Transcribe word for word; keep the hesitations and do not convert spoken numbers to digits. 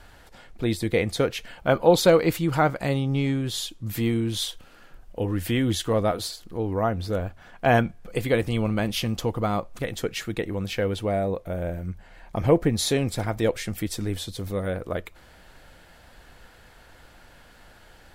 please do get in touch. Um, also, if you have any news, views, or reviews, well, that's all rhymes there. Um, if you've got anything you want to mention, talk about, get in touch, we'll get you on the show as well. Um, I'm hoping soon to have the option for you to leave sort of uh, like